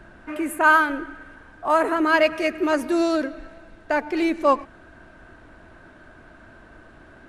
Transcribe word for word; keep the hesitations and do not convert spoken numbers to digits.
किसान और हमारे खेत मजदूर तकलीफों